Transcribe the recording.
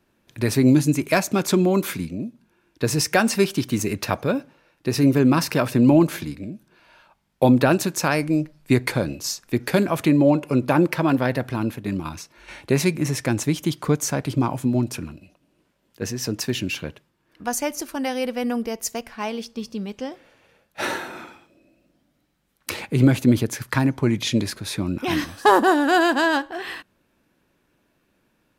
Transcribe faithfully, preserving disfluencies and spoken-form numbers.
Deswegen müssen sie erstmal zum Mond fliegen. Das ist ganz wichtig, diese Etappe. Deswegen will Musk ja auf den Mond fliegen, um dann zu zeigen, wir können's. Wir können auf den Mond und dann kann man weiter planen für den Mars. Deswegen ist es ganz wichtig, kurzzeitig mal auf dem Mond zu landen. Das ist so ein Zwischenschritt. Was hältst du von der Redewendung, der Zweck heiligt nicht die Mittel? Ich möchte mich jetzt keine politischen Diskussionen einlassen.